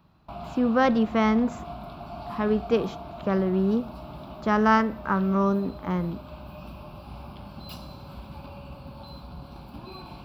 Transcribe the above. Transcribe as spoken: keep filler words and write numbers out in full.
Civil Defence Heritage Gallery, Jalan Aruan and